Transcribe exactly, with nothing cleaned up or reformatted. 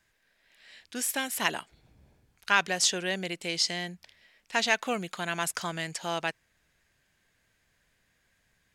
دوستان سلام. قبل از شروع مدیتیشن تشکر می کنم از کامنت ها و